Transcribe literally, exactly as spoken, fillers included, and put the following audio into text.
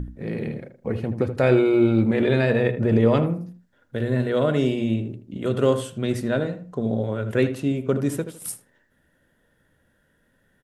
Eh, por ejemplo, está el melena de, de león, melena de león y, y otros medicinales como el reishi cordyceps.